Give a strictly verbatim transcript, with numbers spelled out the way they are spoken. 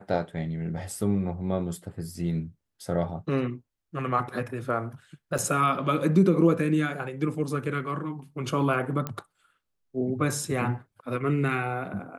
بتاعته، يعني بحسهم ان هما مستفزين بصراحة. امم انا معاك في الحته دي فعلا. بس بقى ادي تجربه تانية، يعني اديله فرصه كده، جرب وان شاء الله يعجبك. وبس يعني اتمنى